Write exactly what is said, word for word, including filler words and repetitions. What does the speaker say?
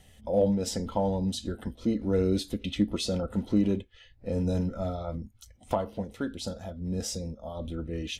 all missing columns. Your complete rows, fifty-two percent are completed, and then um, five point three percent have missing observations.